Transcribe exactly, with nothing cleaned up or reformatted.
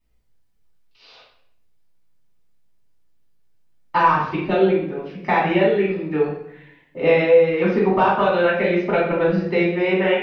Ah, fica lindo, ficaria lindo. É, eu fico babando naqueles programas de T V, né?